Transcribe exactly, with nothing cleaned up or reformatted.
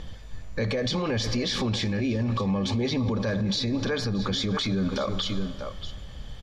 Aquests monestirs funcionarien com els més importants centres d'educació occidentals.